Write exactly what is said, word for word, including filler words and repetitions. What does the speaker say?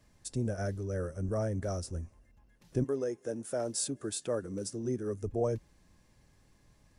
Christina Aguilera and Ryan Gosling. Timberlake then found superstardom as the leader of the boy